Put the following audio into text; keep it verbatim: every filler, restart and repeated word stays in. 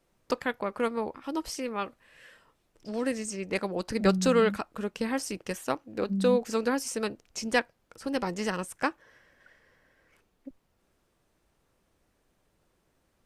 어떡할 거야? 그러면 한없이 막 우울해지지. 내가 뭐 어떻게 몇 조를 음, 가- 그렇게 할 수 있겠어? 몇 조 음. 그 정도 할 수 있으면 진작 손에 만지지 않았을까?